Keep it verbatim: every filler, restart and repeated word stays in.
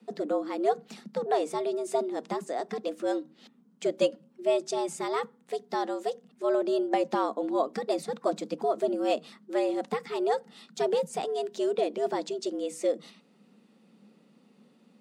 thủ đô hai nước, thúc đẩy giao lưu nhân dân, hợp tác giữa các địa phương. Chủ tịch Vyacheslav Viktorovich Volodin bày tỏ ủng hộ các đề xuất của Chủ tịch Quốc hội Vương Đình Huệ về hợp tác hai nước, cho biết sẽ nghiên cứu để đưa vào chương trình nghị sự